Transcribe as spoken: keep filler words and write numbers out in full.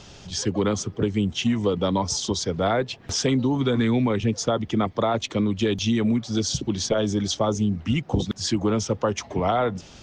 de segurança preventiva da nossa sociedade. Sem dúvida nenhuma, a gente sabe que na prática, no dia a dia, muitos desses policiais eles fazem bicos de segurança particular.